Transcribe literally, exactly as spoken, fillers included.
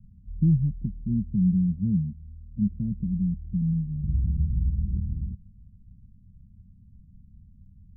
who had to flee from their homes and try to adapt to a new life.